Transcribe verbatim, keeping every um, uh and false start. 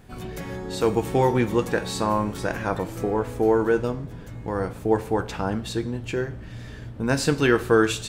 So before we've looked at songs that have a four four rhythm or a four four time signature, and that simply refers